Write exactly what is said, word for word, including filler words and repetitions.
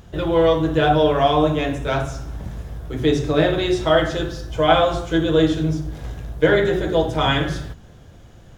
The world and the devil are all against us. We face calamities, hardships, trials, tribulations, very difficult times.